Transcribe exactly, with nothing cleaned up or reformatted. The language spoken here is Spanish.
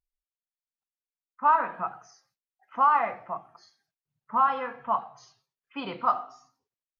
Firefox, Firefox, Firefox, Firefox.